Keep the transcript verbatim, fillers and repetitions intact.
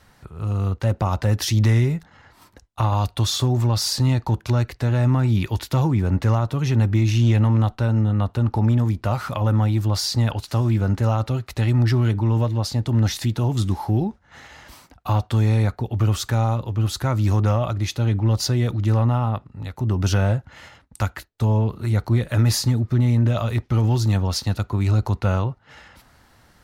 té páté třídy a to jsou vlastně kotle, které mají odtahový ventilátor, že neběží jenom na ten, na ten komínový tah, ale mají vlastně odtahový ventilátor, který můžou regulovat vlastně to množství toho vzduchu. A to je jako obrovská, obrovská výhoda a když ta regulace je udělaná jako dobře, tak to jako je emisně úplně jinde a i provozně vlastně takovýhle kotel.